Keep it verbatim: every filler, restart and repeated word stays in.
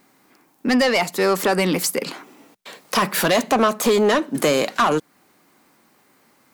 Men det vet vi jo fra din livsstil. Takk for dette, Martine. Det er alt.